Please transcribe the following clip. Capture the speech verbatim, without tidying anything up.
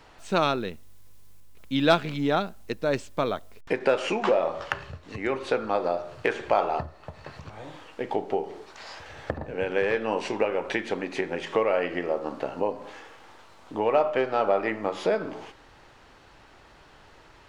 Zahale, ilargia eta espalak. Eta zuga, jortzen bada, espala, ekopo. Leheno zura gautzitzen mitzien, aizkora egilan anta. Bon. Gorapena balin mazen,